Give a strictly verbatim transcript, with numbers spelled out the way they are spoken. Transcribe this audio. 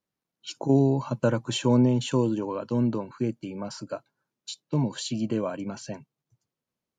非行を働く少年少女がどんどん増えていますが、ちっとも不思議ではありません。